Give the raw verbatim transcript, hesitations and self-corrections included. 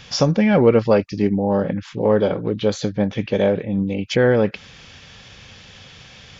Something I would have liked to do more in Florida would just have been to get out in nature. Like